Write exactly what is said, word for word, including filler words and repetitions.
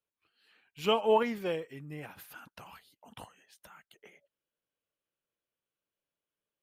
Jean Orivet est né à Saint-Henri entre Estac et